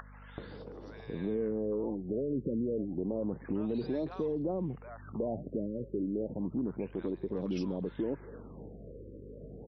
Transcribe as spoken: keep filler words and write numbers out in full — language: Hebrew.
וגרם להתעניין במה הם עושים, ונכנס גם בהשקעה של מאה וחמישים, נכנס לכל הספר הרבים עם אבא שלו,